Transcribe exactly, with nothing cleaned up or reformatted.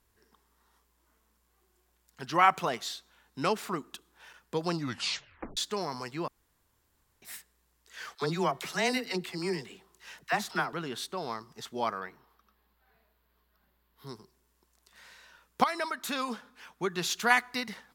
A dry place, no fruit. But when you storm, when you are when you are planted in community, that's not really a storm, it's watering. Point number two, we're distracted